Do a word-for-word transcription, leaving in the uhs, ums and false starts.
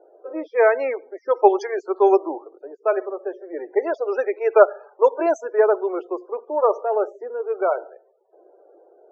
Видите, они еще получили Святого Духа, они стали по-настоящему верить. Конечно, нужны какие-то, но в принципе, я так думаю, что структура стала синагогальной.